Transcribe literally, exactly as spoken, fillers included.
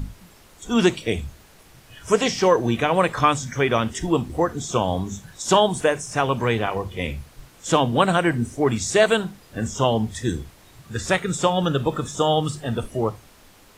to the King. For this short week, I want to concentrate on two important psalms, psalms that celebrate our King. Psalm one forty-seven and Psalm two. The second psalm in the book of Psalms and the fourth